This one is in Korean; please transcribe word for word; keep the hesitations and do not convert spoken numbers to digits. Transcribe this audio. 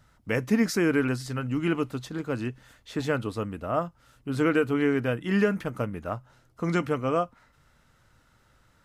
매트릭스 의뢰를 해서 지난 육 일부터 칠 일까지 실시한 조사입니다. 윤석열 대통령에 대한 일 년 평가입니다. 긍정평가가